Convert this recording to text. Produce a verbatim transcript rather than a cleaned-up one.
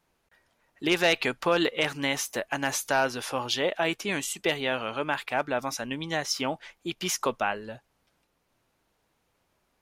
L'évêque Paul-Ernest Anastase Forget a été un supérieur remarquable avant sa nomination épiscopale.